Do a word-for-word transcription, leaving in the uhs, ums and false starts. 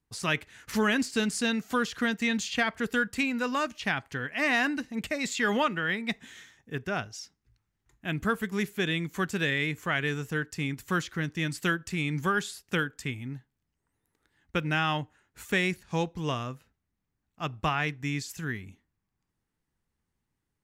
It's like, for instance, in First Corinthians chapter thirteen, the love chapter. And, in case you're wondering, it does. And perfectly fitting for today, Friday the thirteenth, First Corinthians thirteen, verse thirteen. But now, faith, hope, love, abide these three.